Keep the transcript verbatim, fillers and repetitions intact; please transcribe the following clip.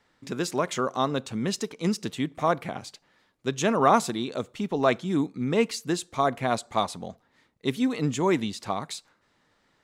to this lecture on the Thomistic Institute podcast. The generosity of people like you makes this podcast possible. If you enjoy these talks,